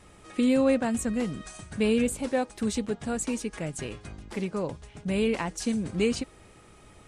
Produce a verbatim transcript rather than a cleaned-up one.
브이오에이 방송은 매일 새벽 두 시부터 세 시까지 그리고 매일 아침 네 시